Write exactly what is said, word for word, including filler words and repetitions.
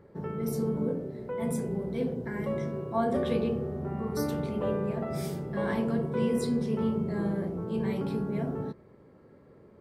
It is so good and supportive, and all the credit goes to Clean India. Uh, I got placed in Clean uh, in IQVIA.